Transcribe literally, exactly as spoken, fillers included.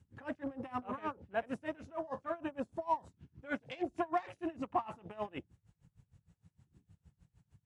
countrymen down the road. Okay. And to say there's no alternative is false. There's insurrection is a possibility.